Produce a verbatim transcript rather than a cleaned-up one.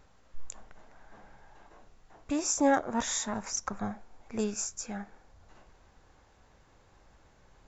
песня варшавского листья